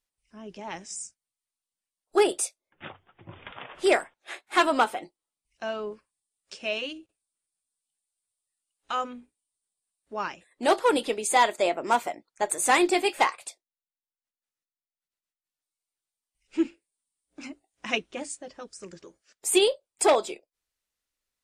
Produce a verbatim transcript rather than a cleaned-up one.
I guess. Wait! Here, have a muffin. Okay. Um, why? No pony can be sad if they have a muffin. That's a scientific fact. I guess that helps a little. See? Told you.